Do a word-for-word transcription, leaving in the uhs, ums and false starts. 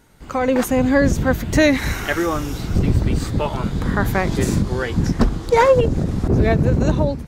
Carly was saying hers is perfect too. Everyone seems to be spot on. Perfect. Which is great. Yay! So yeah, the, the whole